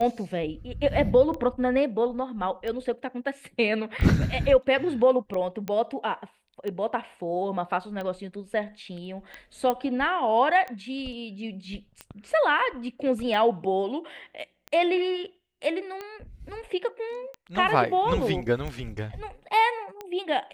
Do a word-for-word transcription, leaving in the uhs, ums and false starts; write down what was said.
pronto, velho. É bolo pronto, não é nem bolo normal. Eu não sei o que tá acontecendo. Eu pego os bolos prontos, boto a, boto a forma, faço os negocinhos tudo certinho. Só que na hora de, de, de sei lá, de cozinhar o bolo, ele, ele não, não fica com cara não vai, de bolo. Não vinga, não vinga. Não, é, não, não vinga.